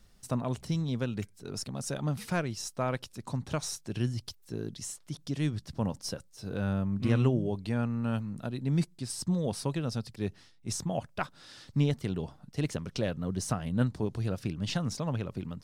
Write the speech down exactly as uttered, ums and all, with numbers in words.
Nästan allting är väldigt, vad ska man säga, men färgstarkt, kontrastrikt, det sticker ut på något sätt. Um, dialogen, mm. ja, det, det är mycket småsaker som jag tycker är, är smarta. Ner till då, till exempel kläderna och designen på, på hela filmen, känslan av hela filmen.